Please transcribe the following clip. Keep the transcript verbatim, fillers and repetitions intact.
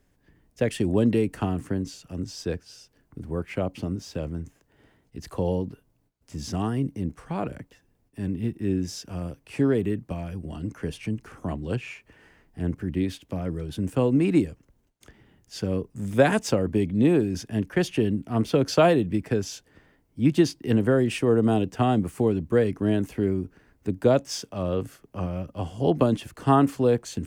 It's actually a one-day conference on the sixth with workshops on the seventh. It's called Design in Product, and it is uh, curated by one Christian Crumlish and produced by Rosenfeld Media. So that's our big news. And Christian, I'm so excited because you just, in a very short amount of time before the break, ran through the guts of uh, a whole bunch of conflicts and